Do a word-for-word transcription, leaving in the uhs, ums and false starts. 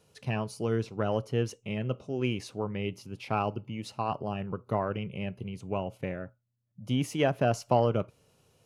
counselors, relatives, and the police were made to the child abuse hotline regarding Anthony's welfare. D C F S followed up